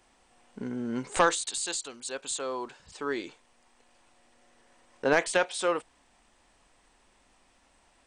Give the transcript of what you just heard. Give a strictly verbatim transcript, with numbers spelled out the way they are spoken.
Mm, First Systems, Episode three. The next episode of